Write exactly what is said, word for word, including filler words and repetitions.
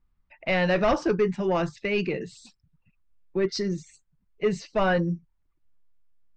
And I've also been to Las Vegas, which is is fun.